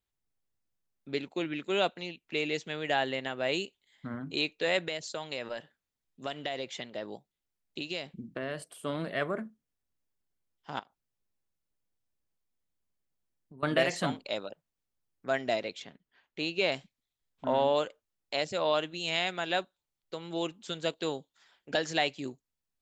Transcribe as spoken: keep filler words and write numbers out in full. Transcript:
बिल्कुल बिल्कुल, अपनी प्लेलिस्ट में भी डाल लेना भाई। हम्म। एक तो है best song ever, one direction का है वो। ठीक है। Best song ever. हाँ, one best direction. Song ever, one direction. ठीक है। हम्म। और ऐसे और भी हैं, मतलब तुम वो सुन सकते हो, गर्ल्स लाइक यू।